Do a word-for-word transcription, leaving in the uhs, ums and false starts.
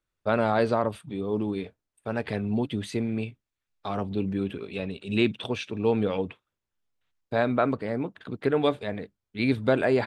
فانا عايز اعرف بيقولوا ايه. فانا كان موتي وسمي اعرف دول بيقولوا يعني ليه، بتخش تقول لهم يقعدوا. فاهم بقى؟ مك- يعني ممكن بيتكلموا بقى في- يعني يجي في بال اي